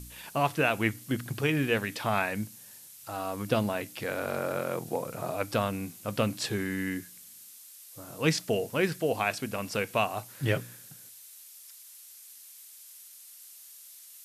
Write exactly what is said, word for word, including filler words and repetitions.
after that, we've we've completed it every time. Uh, we've done like uh, what uh, I've done. I've done two, uh, at least four, at least four heists we've done so far. Yep.